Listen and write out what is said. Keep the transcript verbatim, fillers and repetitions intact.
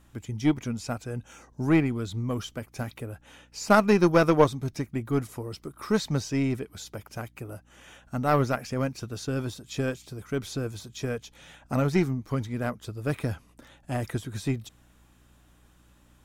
between Jupiter and Saturn really was most spectacular. Sadly, the weather wasn't particularly good for us, but Christmas Eve it was spectacular. And I was actually, I went to the service at church, to the crib service at church, and I was even pointing it out to the vicar, because uh, we could see